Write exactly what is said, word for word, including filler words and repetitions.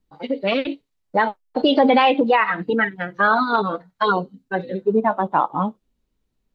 ถูกไหมแล้วพี่ก็จะได้ทุกอย่างที่มาอ๋ออ๋อก่อนเป็นที่ทกส